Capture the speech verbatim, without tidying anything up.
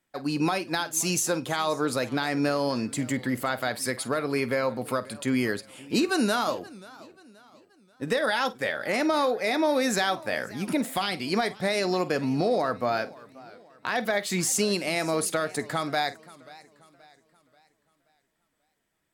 we might not see some calibers like nine mil and two two three five five six readily available for up to two years, even though they're out there. Ammo, ammo is out there. You can find it. You might pay a little bit more, but I've actually seen ammo start to come back